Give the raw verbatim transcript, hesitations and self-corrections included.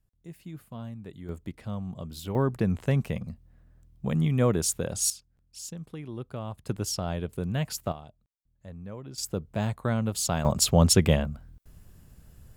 If you find that you have become absorbed in thinking, when you notice this, simply look off to the side of the next thought and notice the background of silence once again.